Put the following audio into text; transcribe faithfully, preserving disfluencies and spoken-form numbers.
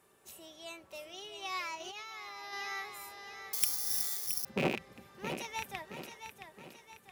Siguiente vídeo, adiós. Muchos besos, muchos besos.